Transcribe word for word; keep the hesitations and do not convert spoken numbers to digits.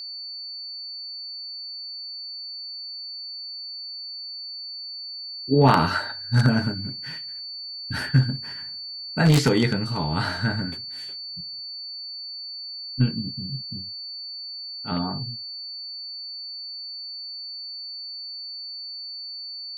哇，那你手艺很好啊。嗯嗯嗯嗯啊。